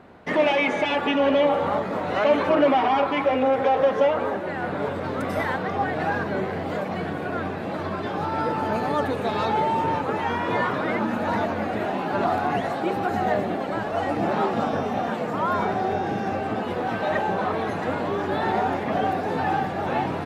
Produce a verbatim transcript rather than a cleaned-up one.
यसको लागि साथ दिनुहुन सम्पूर्णमा हार्दिक अनुरोध गर्दछ।